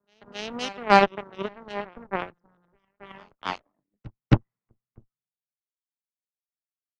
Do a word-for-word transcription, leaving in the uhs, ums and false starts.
Name me derived from Native American words on the Lemurian islands.